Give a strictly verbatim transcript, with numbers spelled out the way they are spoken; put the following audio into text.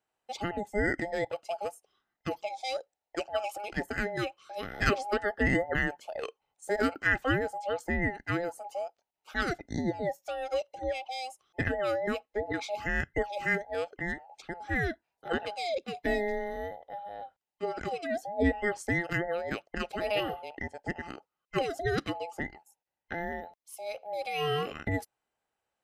Chinese food in the past. I think he, like when you see this on like, I just never got around to it. So then I found this interesting, I listened to kind of evil started in your case, and I really like the way she had, or he had enough to her. I think it, and, uh, but I think there's one more scene I really like, I tried out, maybe it's a thing out. I was not ending scenes. Uh, so maybe, uh,